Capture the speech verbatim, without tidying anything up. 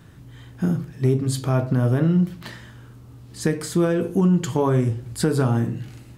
Lebenspartnerin sexuell untreu zu sein.